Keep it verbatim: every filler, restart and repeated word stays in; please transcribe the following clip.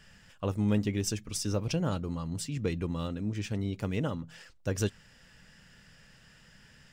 Ale v momentě, kdy jsi prostě zavřená doma, musíš být doma, nemůžeš ani nikam jinam, tak zač-